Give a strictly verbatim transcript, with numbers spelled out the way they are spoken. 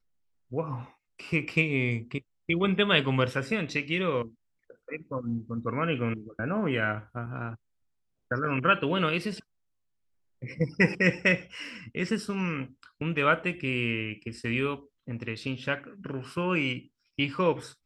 Wow, qué, qué, qué, qué buen tema de conversación. Che, quiero ir con, con tu hermano y con, con la novia a, a charlar un rato. Bueno, ese es, ese es un, un debate que, que se dio entre Jean-Jacques Rousseau y, y Hobbes.